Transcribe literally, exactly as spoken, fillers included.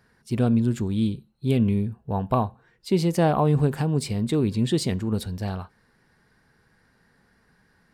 极端民族主义、厌女、网暴，这些在奥运会开幕前就已经是显著的存在了。